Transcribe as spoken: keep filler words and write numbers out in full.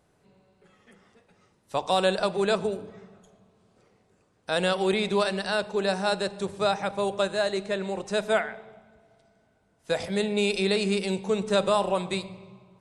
فقال الأب له: أنا أريد أن آكل هذا التفاح فوق ذلك المرتفع، فاحملني إليه إن كنت بارا بي.